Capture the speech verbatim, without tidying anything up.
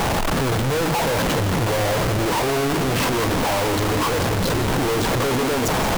There is no question that the whole issue of the powers of the presidency was presidential.